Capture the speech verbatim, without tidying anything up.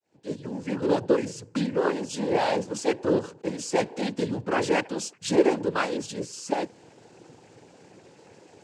Bilhões de reais no setor em setenta e um projetos, gerando mais de sete